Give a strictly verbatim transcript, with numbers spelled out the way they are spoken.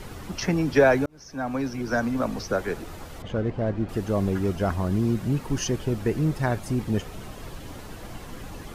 چنین جریان سینمای زیرزمینی و مستقلی. اشاره کردید که جامعه جهانی میکوشه که به این ترتیب نش...